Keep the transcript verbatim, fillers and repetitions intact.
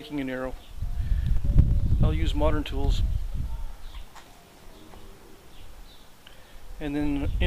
Making an arrow. I'll use modern tools, and then in